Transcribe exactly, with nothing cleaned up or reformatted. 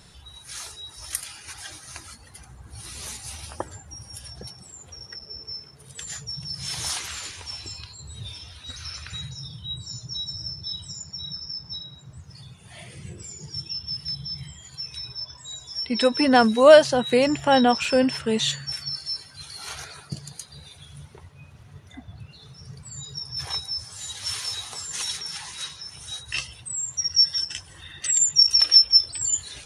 Die Topinambur ist auf jeden Fall noch schön frisch.